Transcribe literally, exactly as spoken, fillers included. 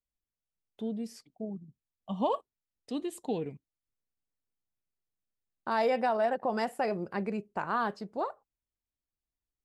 Tudo escuro. Aham, tudo escuro. Aí a galera começa a gritar, tipo, ah,